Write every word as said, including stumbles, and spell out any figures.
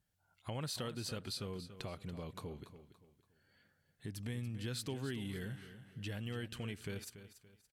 I want to start this episode talking about COVID. It's been just over a year, January twenty-fifth,